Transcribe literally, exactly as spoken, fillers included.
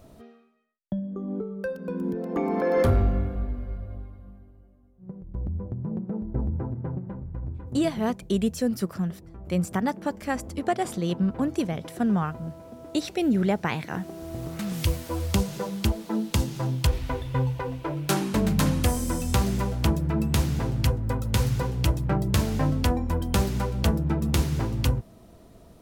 Ihr hört Edition Zukunft, den Standard-Podcast über das Leben und die Welt von morgen. Ich bin Julia Beirer.